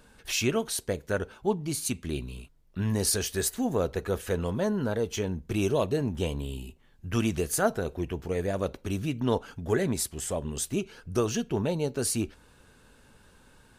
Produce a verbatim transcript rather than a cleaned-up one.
в широк спектър от дисциплини. Не съществува такъв феномен, наречен природен гений. Дори децата, които проявяват привидно големи способности, дължат уменията си